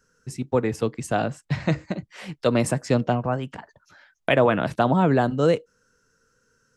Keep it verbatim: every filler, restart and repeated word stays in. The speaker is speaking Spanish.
Sí, por eso quizás tomé esa acción tan radical. Pero bueno, estamos hablando de